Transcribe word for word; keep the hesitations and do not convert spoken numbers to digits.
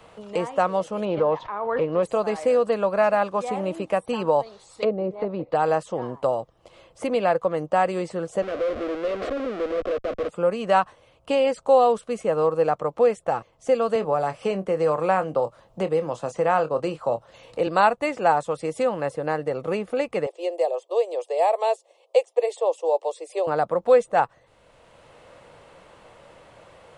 Estamos unidos en nuestro deseo de lograr algo significativo en este vital asunto. Similar comentario hizo el senador Bill Nelson, un demócrata por Florida, que es coauspiciador de la propuesta. Se lo debo a la gente de Orlando. Debemos hacer algo, dijo. El martes, la Asociación Nacional del Rifle, que defiende a los dueños de armas, expresó su oposición a la propuesta.